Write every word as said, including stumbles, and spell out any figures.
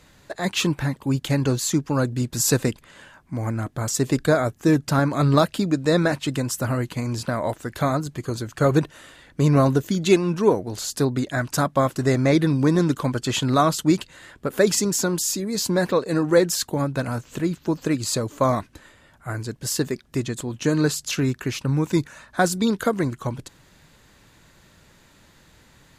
The action-packed weekend of Super Rugby Pacific. Moana Pasifika are third time unlucky with their match against the Hurricanes now off the cards because of COVID. Meanwhile, the Fijian Drua will still be amped up after their maiden win in the competition last week, but facing some serious mettle in a red squad that are three for three so far. R N Z Pacific digital journalist Sri Krishnamurthy has been covering the competition.